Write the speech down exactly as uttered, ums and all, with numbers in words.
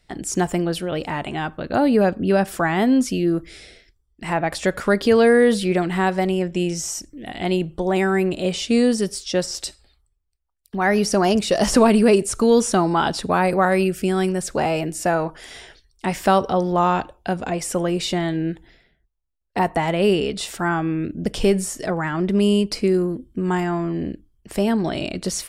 Nothing was really adding up. Like, oh, you have you have friends, you have extracurriculars, you don't have any of these, any blaring issues. It's just, why are you so anxious? Why do you hate school so much? Why why are you feeling this way? And so I felt a lot of isolation at that age, from the kids around me to my own family. It just